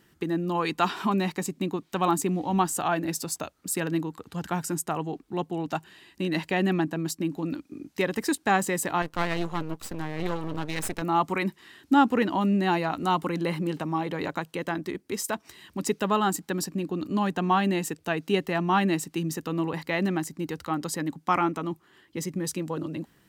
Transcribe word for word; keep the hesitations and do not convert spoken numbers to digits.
noita on ehkä sitten niinku tavallaan siinä mun omassa aineistosta siellä niinku tuhatkahdeksansataaluvun lopulta, niin ehkä enemmän tämmöistä, niinku, tiedättekö, jos pääsee se aikaa ja juhannuksena ja jouluna vie sitä naapurin, naapurin onnea ja naapurin lehmiltä maidon ja kaikkea tämän tyyppistä. Mutta sitten tavallaan sitten tämmöiset niinku noita maineiset tai tieteen maineiset ihmiset on ollut ehkä enemmän sitten niitä, jotka on tosiaan niinku parantanut ja sitten myöskin voinut niinku